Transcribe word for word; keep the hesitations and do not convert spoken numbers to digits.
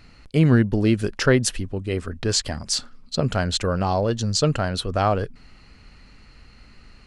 Amory believed that tradespeople gave her discounts, sometimes to her knowledge and sometimes without it.